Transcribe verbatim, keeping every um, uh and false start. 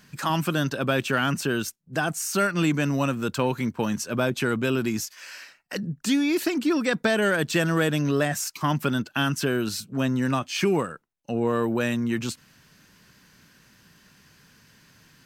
confident about your answers. That's certainly been one of the talking points about your abilities. Do you think you'll get better at generating less confident answers when you're not sure, or when you're just